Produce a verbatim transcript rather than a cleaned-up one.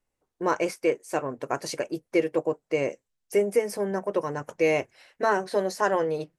まあ、エステサロンとか私が行ってるとこって、全然そんなことがなくて、まあ、そのサロンに行っ